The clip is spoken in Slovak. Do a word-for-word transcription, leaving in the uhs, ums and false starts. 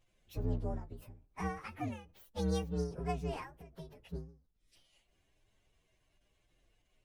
čo v nej bolo napísané. Uh, ako nad peniazmi uvažuje autor tejto knihy?